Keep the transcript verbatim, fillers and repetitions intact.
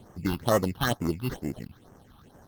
the carbon copy of this vision.